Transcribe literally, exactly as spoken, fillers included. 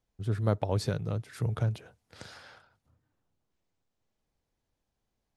就是卖保险的这种感觉。